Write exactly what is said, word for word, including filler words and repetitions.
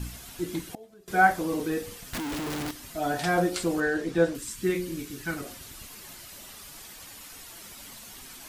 If you pull this back a little bit, you can uh, have it so where it doesn't stick, and you can kind of